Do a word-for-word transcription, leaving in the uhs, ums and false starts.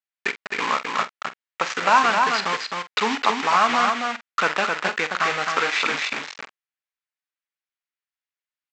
Pasidarant tiesiog trumpą planą, kada apie ką mes rašysim.